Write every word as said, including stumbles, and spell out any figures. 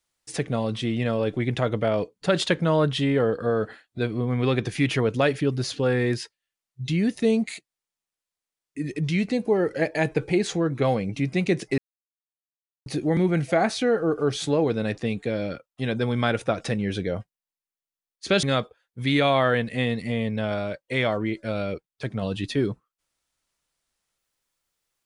technology, you know, like we can talk about touch technology or, or the, when we look at the future with light field displays, do you think, do you think we're at the pace we're going? Do you think it's, it's we're moving faster or, or slower than I think, uh, you know, than we might've thought ten years ago, especially up V R and, and, and uh, A R uh, technology too?